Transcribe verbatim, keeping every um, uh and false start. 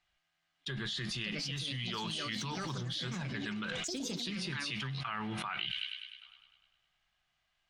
这个世界也许有许多不同时代的人们，深陷其中而无法理。